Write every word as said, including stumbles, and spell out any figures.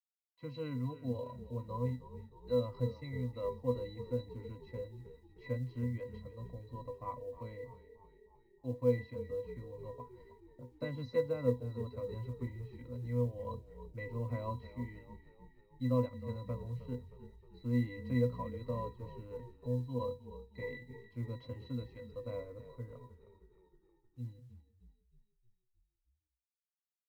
就是如果我能呃很幸运的获得一份就是全全职远程的工作的话，我会我会选择去温哥华。但是现在的工作条件是不允许的，因为我每周还要去一到两天的办公室，所以这也考虑到就是工作给这个城市的选择带来的困扰。嗯。